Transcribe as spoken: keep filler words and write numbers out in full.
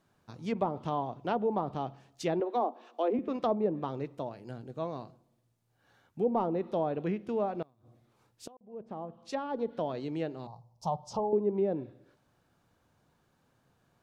ยี่บางทอนะบัวบางทอเจียนแล้วก็อ๋อฮิตุนตอเมียนบางในต่อยนะนึกก็อ๋อบัวบางในต่อยเดี๋ยวไปฮิตัวเนาะชอบบัวชาวจ้าในต่อยยี่เมียนอ๋อชาวโชว์ยี่เมียน